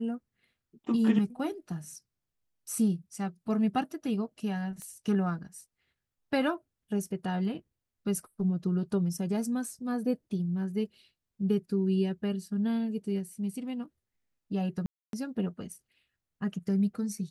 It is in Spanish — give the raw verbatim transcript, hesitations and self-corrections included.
¿Tú y crees? me cuentas. Sí, o sea, por mi parte te digo que hagas, que lo hagas, pero respetable, pues como tú lo tomes. Allá es más, más de ti, más de, de tu vida personal, que tú digas si me sirve o no, y ahí tomas decisión, pero pues aquí te doy mi consejo.